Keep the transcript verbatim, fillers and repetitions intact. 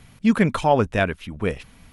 You can call it that if you wish.